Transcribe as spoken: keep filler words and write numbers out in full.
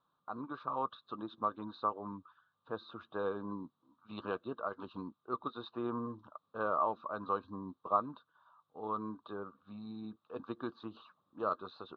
angeschaut. Zunächst mal ging es darum, festzustellen, wie reagiert eigentlich ein Ökosystem äh, auf einen solchen Brand und äh, wie entwickelt sich ja, das, das